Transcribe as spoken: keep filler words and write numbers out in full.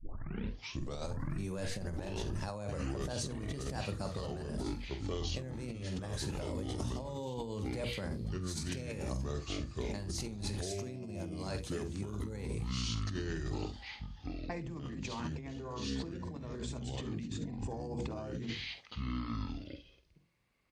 U S intervention. However, Professor, we just have a couple of minutes. Professor, intervening in Mexico, which is a whole different scale and seems extremely unlikely. Do you agree? Scale. I do agree, John, and there are political and other sensitivities involved. Uh,